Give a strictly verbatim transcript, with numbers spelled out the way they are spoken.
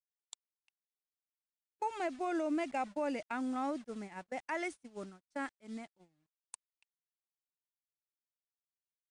Ƒumebolo megabɔ le aŋɔawo dome abe ale si wònɔ tsã ene o.